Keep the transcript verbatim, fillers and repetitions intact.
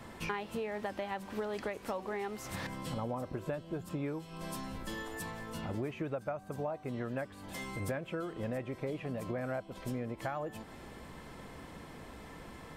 I hear that they have really great programs. And I want to present this to you. I wish you the best of luck in your next adventure in education at Grand Rapids Community College.